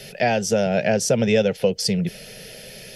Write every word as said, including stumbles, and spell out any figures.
as uh, as some of the other folks seem to.